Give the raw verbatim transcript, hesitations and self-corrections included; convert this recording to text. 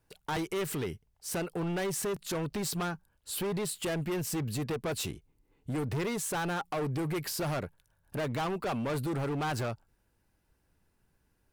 आइएफले सन् उन्नाइस सय चौतिसमा स्विडिस च्याम्पियनसिप जितेपछि यो धेरै साना औद्योगिक सहर र गाउँका मजदुरहरूमाझ